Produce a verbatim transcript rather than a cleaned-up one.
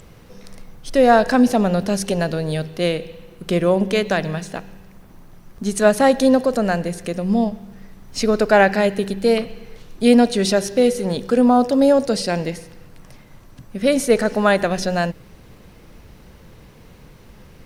人や神様の助けなどによって受ける恩恵とありました。実は最近のことなんですけども、仕事から帰ってきて家の駐車スペースに車を止めようとしたんです。フェンスで囲まれた場所なんで